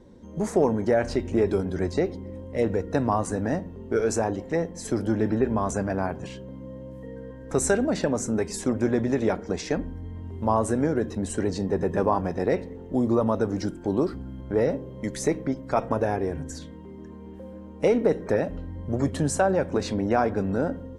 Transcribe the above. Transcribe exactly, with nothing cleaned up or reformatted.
Bu formu gerçekliğe döndürecek elbette malzeme ve özellikle sürdürülebilir malzemelerdir. Tasarım aşamasındaki sürdürülebilir yaklaşım, malzeme üretimi sürecinde de devam ederek uygulamada vücut bulur ve yüksek bir katma değer yaratır. Elbette bu bütünsel yaklaşımın yaygınlığı